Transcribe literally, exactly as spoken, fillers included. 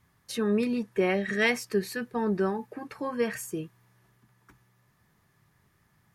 Sa motivation militaire reste cependant controversée.